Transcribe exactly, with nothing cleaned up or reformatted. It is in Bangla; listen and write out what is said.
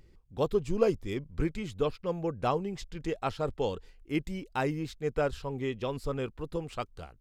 গত জুলাইতে ব্রিটিশ দশ নম্বর ডাউনিং স্ট্রিটে আসার পর এটিই আইরিশ নেতার সঙ্গে জনসনের প্রথম সাক্ষাৎ